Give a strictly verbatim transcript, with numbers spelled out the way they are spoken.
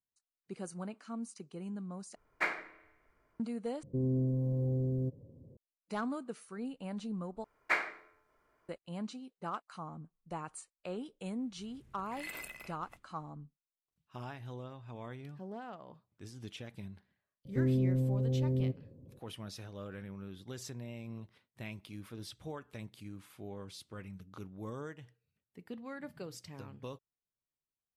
Because when it comes to getting the most, do this. Download the free Angie mobile at Angie dot com. That's A N G I dot com. Hi, hello, how are you? Hello. This is the check-in. You're here for the check-in. Of course, we want to say hello to anyone who's listening. Thank you for the support. Thank you for spreading the good word. The good word of Ghost Town. The book.